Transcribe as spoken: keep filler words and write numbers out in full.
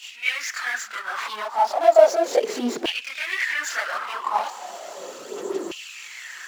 feels kind of like a female cause, and it's also sexy, but it really feels like a male cause.